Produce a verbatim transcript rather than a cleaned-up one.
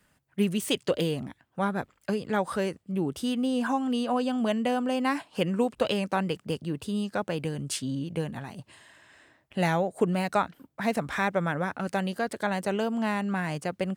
รีวิสิตตัวเองอะว่าแบบเอ้ยเราเคยอยู่ที่นี่ห้องนี้โอ้ยังเหมือนเดิมเลยนะเห็นรูปตัวเองตอนเด็กๆอยู่ที่นี่ก็ไปเดินชี้เดินอะไรแล้วคุณแม่ก็ให้สัมภาษณ์ประมาณว่าเออตอนนี้ก็จะกำลังจะเริ่มงานใหม่จะเป็น